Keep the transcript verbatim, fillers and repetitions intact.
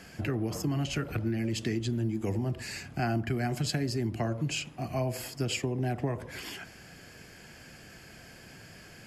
with the Minister at an early stage in the new government um, to emphasise the importance of this road network.